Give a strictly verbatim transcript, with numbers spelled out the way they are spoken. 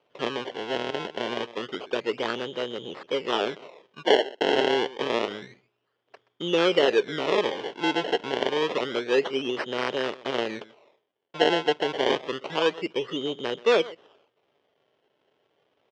Thomas was in and I think he stuck it down underneath his arm. But, uh, um, know that it matters. Leadership matters, and the values matter, and one of the things I often tell people who read my book